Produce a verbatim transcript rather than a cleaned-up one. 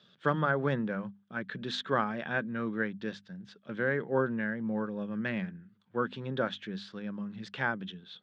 From my window I could descry, at no great distance, a very ordinary mortal of a man, working industriously among his cabbages.